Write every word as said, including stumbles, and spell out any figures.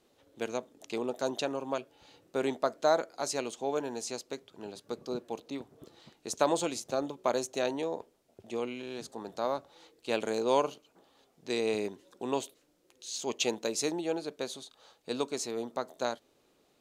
¿verdad?, que una cancha normal, pero impactar hacia los jóvenes en ese aspecto, en el aspecto deportivo. Estamos solicitando para este año, yo les comentaba, que alrededor de unos ochenta y seis millones de pesos es lo que se va a impactar